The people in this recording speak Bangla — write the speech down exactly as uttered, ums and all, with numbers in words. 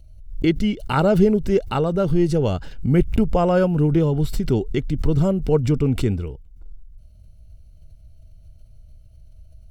এটি আরাভেনুতে আলাদা হয়ে যাওয়া মেট্টুপালায়ম রোডে অবস্থিত একটি প্রধান পর্যটন কেন্দ্র।